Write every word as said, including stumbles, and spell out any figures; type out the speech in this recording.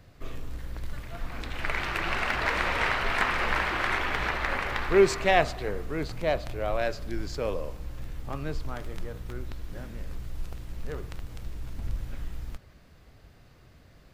Bruce Castor, Bruce Castor, I'll ask to do the solo. On this mic, I guess, Bruce, down here. Here we go.